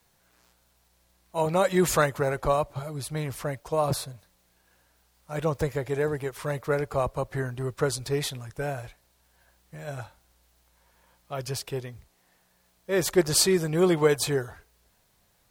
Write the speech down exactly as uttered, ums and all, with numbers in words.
Oh, not you, Frank Redekop. I was meaning Frank Clausen. I don't think I could ever get Frank Redekop up here and do a presentation like that. Yeah. I'm just kidding. Hey, it's good to see the newlyweds here.